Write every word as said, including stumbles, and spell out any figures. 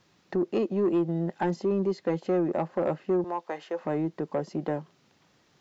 To aid you in answering this question, we offer a few more questions for you to consider.